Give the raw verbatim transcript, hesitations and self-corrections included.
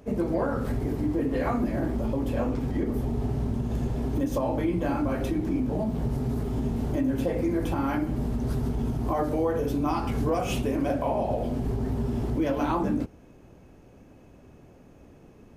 The work, if you've been down there, the hotel is beautiful. And it's all being done by two people, and they're taking their time. Our board has not rushed them at all. We allow them to